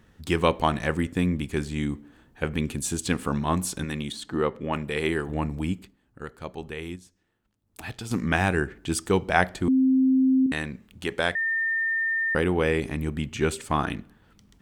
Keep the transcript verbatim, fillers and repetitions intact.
give up on everything because you have been consistent for months and then you screw up one day or one week or a couple days. That doesn't matter. Just go back to it and get back right away and you'll be just fine.